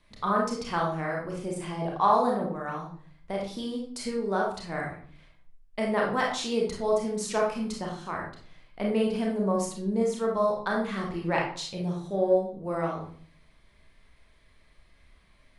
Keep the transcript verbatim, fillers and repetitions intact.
on to tell her, with his head all in a whirl, that he, too, loved her, and that what she had told him struck him to the heart and made him the most miserable, unhappy wretch in the whole world.